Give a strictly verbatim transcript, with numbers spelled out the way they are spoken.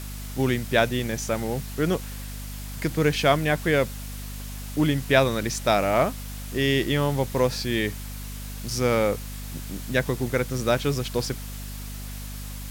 олимпиади и не само. Примерно, като решавам някоя олимпиада, нали, стара, и имам въпроси за някоя конкретна задача, защо се